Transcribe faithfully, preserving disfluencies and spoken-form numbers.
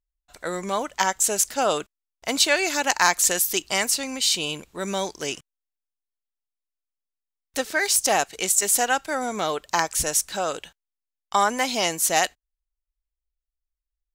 a remote access code and show you how to access the answering machine remotely. The first step is to set up a remote access code. On the handset,